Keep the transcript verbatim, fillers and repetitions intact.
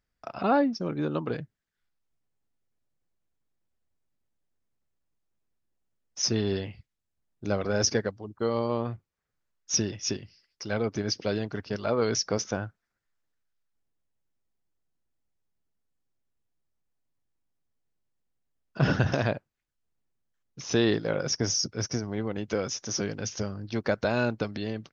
Ay, se me olvidó el nombre. Sí, la verdad es que Acapulco, sí, sí, claro, tienes playa en cualquier lado, es costa. Sí, la verdad es que es, es que es muy bonito, si te soy honesto. Yucatán también.